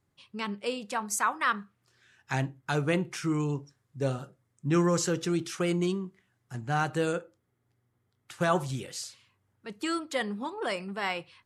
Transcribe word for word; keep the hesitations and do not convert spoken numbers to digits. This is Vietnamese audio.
ngành y trong sáu năm. And I went through the neurosurgery training another twelve years. Và chương trình huấn luyện về